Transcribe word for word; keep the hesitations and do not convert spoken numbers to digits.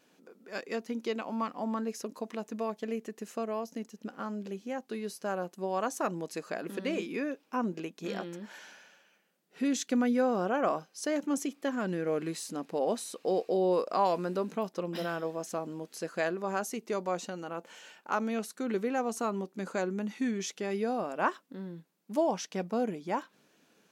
Jag, jag tänker om man, om man liksom kopplar tillbaka lite till förra avsnittet med andlighet och just det här att vara sann mot sig själv. Mm. För det är ju andlighet. Mm. Hur ska man göra då? Säg att man sitter här nu och lyssnar på oss. Och, och ja, men de pratar om det här att vara sann mot sig själv. Och här sitter jag och bara känner att ja, men jag skulle vilja vara sann mot mig själv. Men hur ska jag göra? Mm. Var ska jag börja?